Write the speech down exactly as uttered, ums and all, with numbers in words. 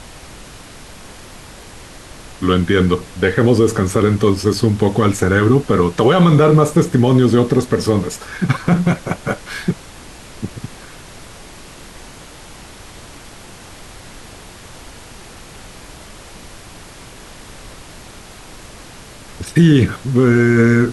Lo entiendo. Dejemos descansar entonces un poco al cerebro, pero te voy a mandar más testimonios de otras personas. Sí, eh,